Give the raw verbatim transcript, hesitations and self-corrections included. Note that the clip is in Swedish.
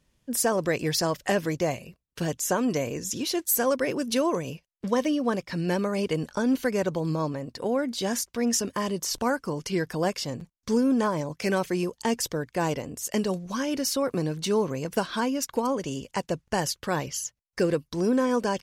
Celebrate yourself every day, but some days you should celebrate with jewelry. Whether you want to commemorate an unforgettable moment or just bring some added sparkle to your collection, Blue Nile can offer you expert guidance and a wide assortment of jewelry of the highest quality at the best price. Go to Blue Nile dot